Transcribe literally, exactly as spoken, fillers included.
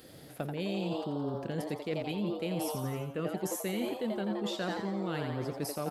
O trânsito aqui é bem intenso, né? Então eu fico sempre tentando puxar para o online, mas o pessoal